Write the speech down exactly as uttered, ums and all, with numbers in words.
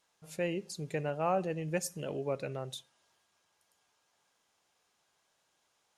Fay zum General, der den Westen erobert, ernannt.